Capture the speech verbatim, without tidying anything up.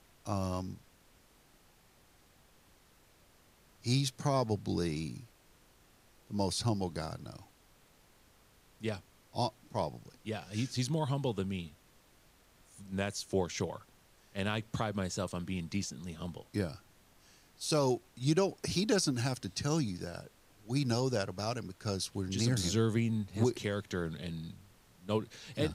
um, he's probably the most humble guy I know. Yeah. Uh, probably. Yeah, he's, he's more humble than me. That's for sure. And I pride myself on being decently humble. Yeah. So you don't. He doesn't have to tell you that. We know that about him because we're just near observing him. his we, character and, and note. And